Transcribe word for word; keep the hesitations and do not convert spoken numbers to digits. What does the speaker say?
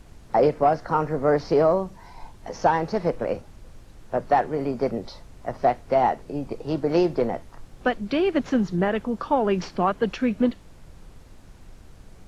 It was controversial uh, scientifically, but that really didn't affect Dad. He, he believed in it. But Davidson's medical colleagues thought the treatment